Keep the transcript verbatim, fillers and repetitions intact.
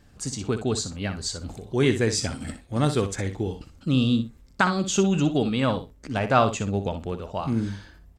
自己会过什么样的生活。我也在想、欸、我那时候有猜过，你当初如果没有来到全国广播的话、嗯、